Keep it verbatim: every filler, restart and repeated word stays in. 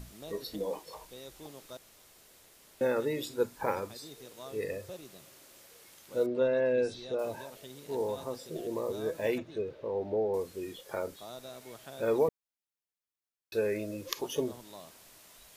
It's not. Now these are the pads here, and there's uh, oh, I think there might be eight or more of these pads. Uh, what uh, you need to put some